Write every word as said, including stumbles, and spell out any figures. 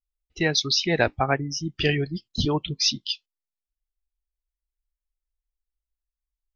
été associé à la paralysie périodique thyrotoxique.